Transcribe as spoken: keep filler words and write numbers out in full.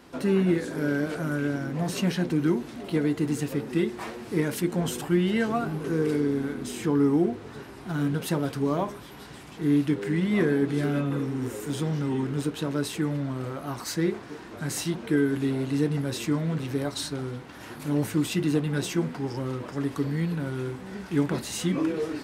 C'était euh, un ancien château d'eau qui avait été désaffecté et a fait construire euh, sur le haut un observatoire. Et depuis, eh bien, nous faisons nos, nos observations à Arcé, ainsi que les, les animations diverses. Alors on fait aussi des animations pour, pour les communes et on participe